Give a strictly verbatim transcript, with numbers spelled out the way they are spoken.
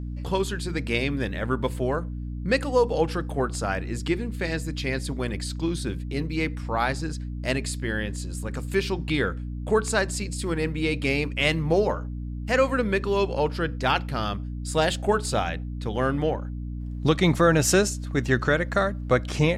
Closer to the game than ever before, Michelob Ultra Courtside is giving fans the chance to win exclusive N B A prizes and experiences like official gear, courtside seats to an N B A game, and more. Head over to michelob ultra dot com slash courtside to learn more. Looking for an assist with your credit card but can't